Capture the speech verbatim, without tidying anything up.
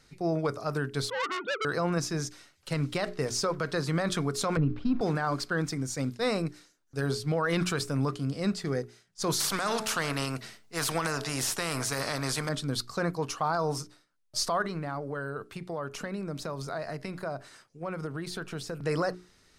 people with other disorders or illnesses can get this. So, but as you mentioned, with so many people now experiencing the same thing, there's more interest in looking into it. So smell training is one of these things. And as you mentioned, there's clinical trials starting now where people are training themselves. I, I think uh, one of the researchers said they let